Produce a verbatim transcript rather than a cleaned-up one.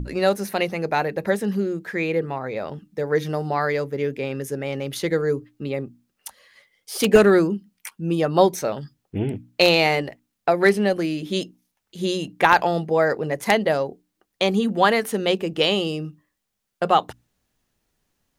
You know what's this funny thing about it? The person who created Mario, the original Mario video game, is a man named Shigeru Miyam- Shigeru Miyamoto. Mm. And originally he he got on board with Nintendo and he wanted to make a game about